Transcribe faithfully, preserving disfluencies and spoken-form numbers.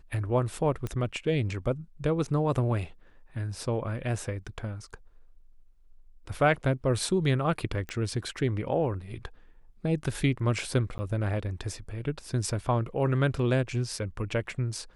and one fought with much danger, but there was no other way, and so I essayed the task. The fact that Barsoomian architecture is extremely ornate made the feat much simpler than I had anticipated, since I found ornamental ledges and projections